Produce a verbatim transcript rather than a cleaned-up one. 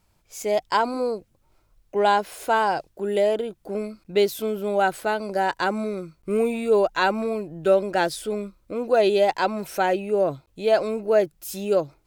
Se amu kulafa kuleri kun besunzun wafanga amu nwuyo amu dongasun ngweye amu fayo ye ngwe tiyo.